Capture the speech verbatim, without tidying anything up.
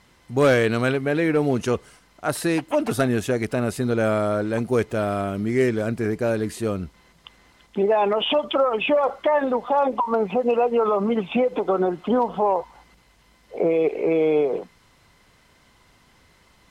Bueno, me, me alegro mucho. ¿Hace cuántos años ya que están haciendo la, la encuesta, Miguel, antes de cada elección? Mirá, nosotros, yo acá en Luján comencé en el año dos mil siete con el triunfo eh, eh,